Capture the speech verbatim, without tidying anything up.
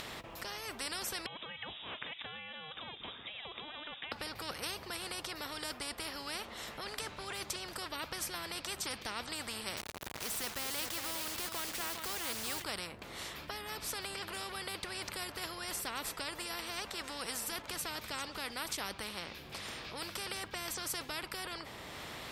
कई दिनों से कपिल को एक महीने की मोहलत देते हुए उनके पूरे टीम को वापस लाने की चेतावनी दी है, इससे पहले कि वो उनके कॉन्ट्रैक्ट को रिन्यू करें। पर अब सुनील ग्रोवर ने ट्वीट करते हुए साफ कर दिया है कि वो इज्जत के साथ काम करना चाहते हैं। उनके लिए पैसों से बढ़कर उन